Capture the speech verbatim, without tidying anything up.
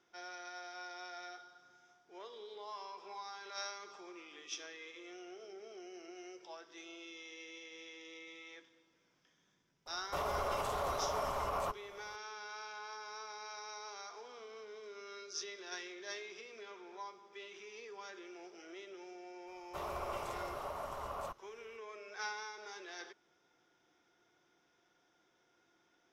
والله على كل شيء قدير. آمنوا بما أنزل إليه من ربه والمؤمنون كل آمن